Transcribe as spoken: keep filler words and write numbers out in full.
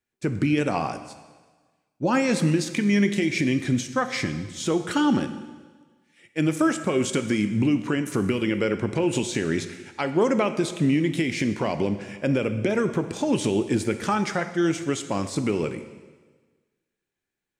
to be at odds? Why is miscommunication in construction so common? In the first post of the Blueprint for Building a Better Proposal series, I wrote about this communication problem and that a better proposal is the contractor's responsibility.